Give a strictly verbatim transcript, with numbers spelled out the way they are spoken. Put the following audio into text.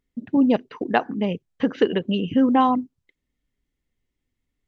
thu nhập thụ động để thực sự được nghỉ hưu non.